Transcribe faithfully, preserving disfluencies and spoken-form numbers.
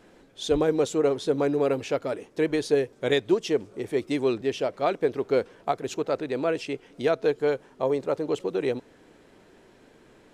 să mai măsurăm, să mai numărăm șacale. Trebuie să reducem efectivul de șacali pentru că a crescut atât de mare și iată că au intrat în gospodărie.